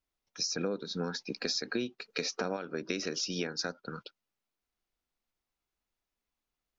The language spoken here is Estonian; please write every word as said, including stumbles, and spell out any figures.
Loodusesse, loodusmaastikesse, kõik, kes taval või teisel siia on sattunud.